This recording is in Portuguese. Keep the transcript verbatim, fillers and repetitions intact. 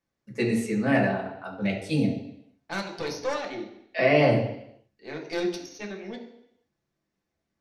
O Tennessee, não era a bonequinha? Ah, no Toy Story? É. Eu, eu te ensino muito.